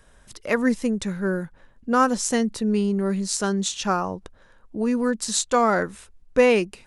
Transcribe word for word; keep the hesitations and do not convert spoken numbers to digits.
everything to her, not a cent to me nor his son's child. We were to starve, beg,